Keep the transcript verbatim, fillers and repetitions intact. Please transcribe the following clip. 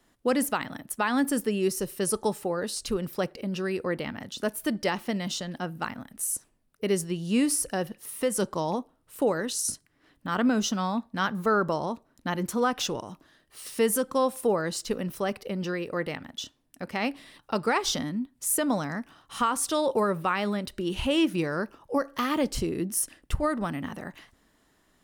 What is violence? Violence is the use of physical force to inflict injury or damage. That's the definition of violence. It is the use of physical force, not emotional, not verbal, not intellectual, physical force to inflict injury or damage. Okay? Aggression, similar, hostile or violent behavior or attitudes toward one another.